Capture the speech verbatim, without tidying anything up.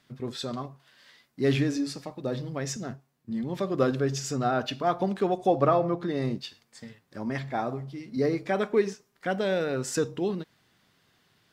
profissional. E às vezes isso a faculdade não vai ensinar. Nenhuma faculdade vai te ensinar, tipo, ah, como que eu vou cobrar o meu cliente? Sim. É o mercado que... E aí cada coisa, cada setor, né?